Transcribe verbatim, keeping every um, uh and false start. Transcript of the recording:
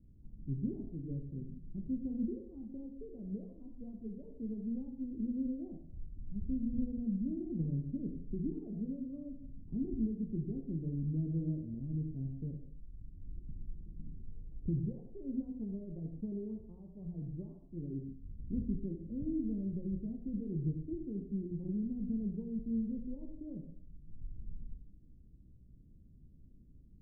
We do have possessions. I said, so we do have that too. That male has to have possessions. If you have to, you need a what? I said, you need an adrenal gland too. If we have adrenal gland, I must make a possession, but we never what? Manifest it. Progesterone is not converted by twenty-one alpha hydroxylase, which is an enzyme that is actually got a deficiency in, but we're not going to go into in this lecture.